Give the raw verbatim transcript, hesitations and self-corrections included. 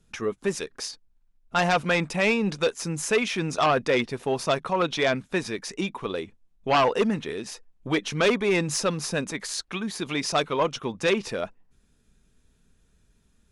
of physics. I have maintained that sensations are data for psychology and physics equally, while images, which may be in some sense exclusively psychological data,